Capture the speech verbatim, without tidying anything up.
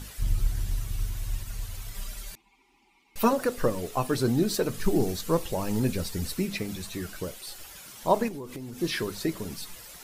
Final Cut Pro offers a new set of tools for applying and adjusting speed changes to your clips. I'll be working with this short sequence,